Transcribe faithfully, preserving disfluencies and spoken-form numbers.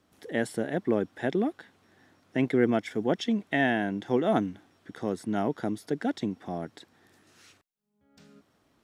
as the Abloy padlock. Thank you very much for watching, and hold on, because now comes the gutting part.